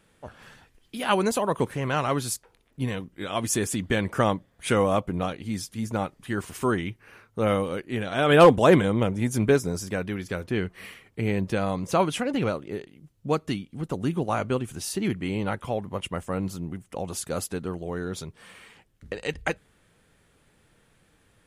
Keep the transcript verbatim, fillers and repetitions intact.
Yeah, when this article came out, I was just, you know, obviously I see Ben Crump show up, and not he's he's not here for free. So, you know, I mean, I don't blame him. I mean, he's in business. He's got to do what he's got to do. And um, so I was trying to think about what the what the legal liability for the city would be, and I called a bunch of my friends, and we've all discussed it. They're lawyers, and it, it, I,